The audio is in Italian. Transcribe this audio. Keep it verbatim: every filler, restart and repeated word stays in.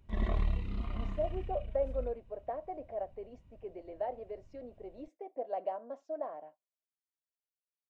Di seguito vengono riportate le caratteristiche delle varie versioni previste per la gamma Solara.